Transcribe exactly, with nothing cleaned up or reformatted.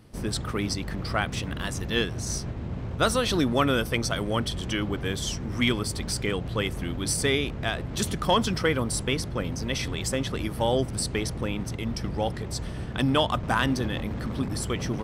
this crazy contraption as it is. That's actually one of the things I wanted to do with this realistic scale playthrough, was say, uh, just to concentrate on space planes initially, essentially evolve the space planes into rockets, and not abandon it and completely switch over